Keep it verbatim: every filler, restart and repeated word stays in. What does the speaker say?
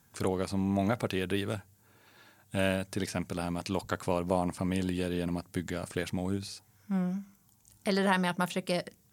fråga som många partier driver. Eh, till exempel det här med att locka kvar barnfamiljer genom att bygga fler småhus. Mm. Eller det här med att man försöker